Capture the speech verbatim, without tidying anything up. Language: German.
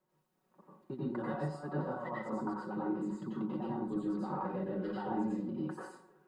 Im Kreis der Verforschungslangen Institut die Kernfusionsfrage der Gesteine in X